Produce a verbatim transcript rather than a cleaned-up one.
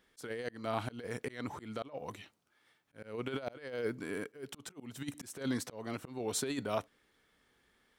egna eller enskilda lag. Och det där är ett otroligt viktigt ställningstagande från vår sida.